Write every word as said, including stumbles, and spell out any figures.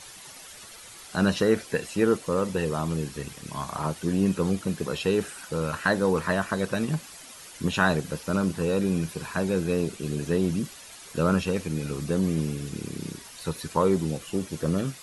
انا شايف تأثير القرار ده هيبقى عامل ازاي. ما هتقولي انت ممكن تبقى شايف آه، حاجة والحقيقة حاجة تانية، مش عارف. بس انا متهيألي ان في الحاجة زي اللي زي دي، لو انا شايف ان اللي قدامي ساتسفايد ومبسوط وتمام،